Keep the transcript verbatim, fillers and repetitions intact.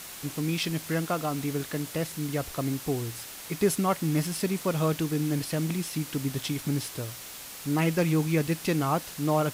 information if Priyanka Gandhi will contest in the upcoming polls. It is not necessary for her to win an assembly seat to be the chief minister. Neither Yogi Adityanath nor